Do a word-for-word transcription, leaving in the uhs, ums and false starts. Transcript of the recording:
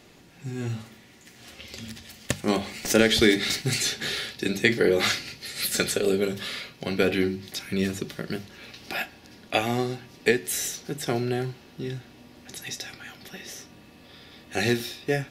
Yeah. Well, that actually didn't take very long since I live in a one-bedroom, tiny-ass apartment. But, uh, it's, it's home now. Yeah. It's nice to have my own place. And I have, yeah.